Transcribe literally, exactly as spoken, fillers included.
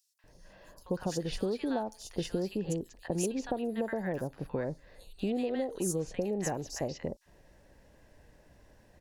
We'll cover the shows you love, the shows you hate, and maybe some you've never heard of before. You name it, we will sing and dance about it.